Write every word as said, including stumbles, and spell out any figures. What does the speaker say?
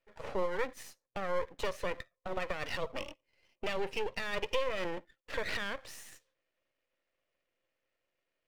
chords are just like, oh my God, help me. Now, if you add in perhaps